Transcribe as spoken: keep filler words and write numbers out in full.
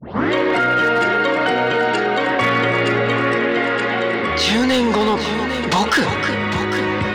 じゅうねんごの僕。